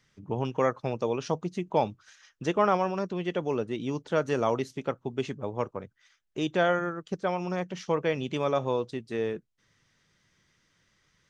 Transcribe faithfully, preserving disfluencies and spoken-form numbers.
গ্রহণ করার ক্ষমতা বলো সবকিছুই কম। যে কারণে আমার মনে হয় তুমি যেটা বললে যে ইউথরা যে লাউড স্পিকার খুব বেশি ব্যবহার করে, এইটার ক্ষেত্রে আমার মনে হয় একটা সরকারি নীতিমালা হওয়া উচিত যে